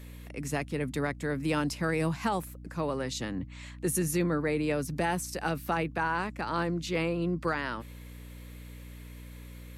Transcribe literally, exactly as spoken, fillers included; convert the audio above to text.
executive director of the Ontario Health Coalition. This is Zoomer Radio's Best of Fight Back. I'm Jane Brown.